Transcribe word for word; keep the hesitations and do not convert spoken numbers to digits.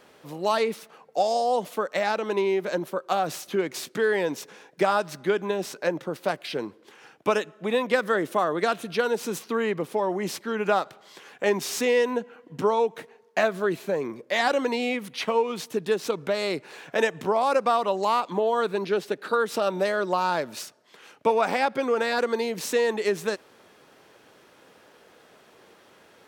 life, all for Adam and Eve and for us to experience God's goodness and perfection. But it, we didn't get very far. We got to Genesis three before we screwed it up. And sin broke everything. Adam and Eve chose to disobey, and it brought about a lot more than just a curse on their lives. But what happened when Adam and Eve sinned is that